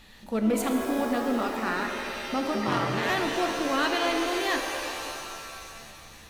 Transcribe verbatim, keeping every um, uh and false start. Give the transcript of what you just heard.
คนไม่ช่างพูดนะคุณหมอคะบางคนบอกนะหนูปวดหัวเป็นอะไรไม่รู้เนี่ย